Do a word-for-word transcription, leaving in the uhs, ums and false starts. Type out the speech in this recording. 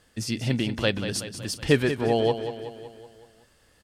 is him being played in this, this pivot role.